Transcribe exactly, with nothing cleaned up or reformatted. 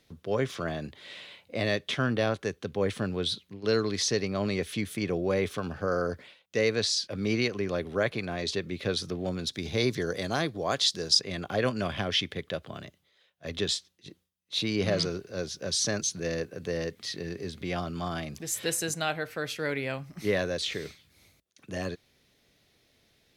boyfriend. And it turned out that the boyfriend was literally sitting only a few feet away from her. Davis immediately like recognized it because of the woman's behavior. And I watched this and I don't know how she picked up on it. I just, she has mm-hmm. a, a, a sense that, that is beyond mine. This, this is not her first rodeo. Yeah, that's true. That